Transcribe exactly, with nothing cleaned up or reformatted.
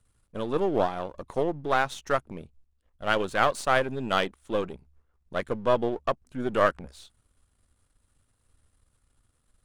In a little while a cold blast struck me, and I was outside in the night floating, like a bubble up through the darkness.